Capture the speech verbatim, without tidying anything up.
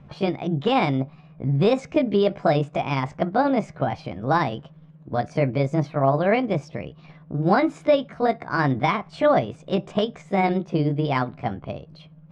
Again, this could be a place to ask a bonus question like, what's their business role or industry? Once they click on that choice, it takes them to the outcome page.